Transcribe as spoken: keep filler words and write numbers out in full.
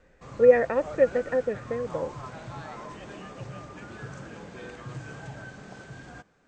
We are after that other sailboat.